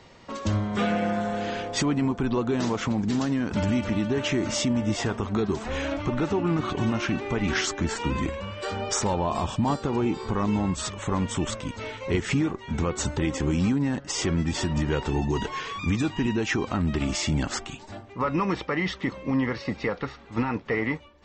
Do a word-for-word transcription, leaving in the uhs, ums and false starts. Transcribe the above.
Сегодня мы предлагаем вашему вниманию две передачи семидесятых годов, подготовленных в нашей парижской студии. Слова Ахматовой, прононс французский. Эфир двадцать третьего июня семьдесят девятого года. Ведет передачу Андрей Синявский. В одном из парижских университетов, в Нантере,